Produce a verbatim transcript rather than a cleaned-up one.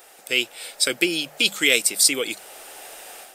So be be creative, see what you